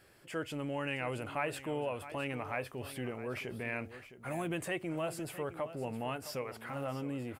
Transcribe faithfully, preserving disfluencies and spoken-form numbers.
Church in the morning, I was in high school, I was playing in the high school student worship band. I'd only been taking lessons for a couple of months, so it was kind of an uneasy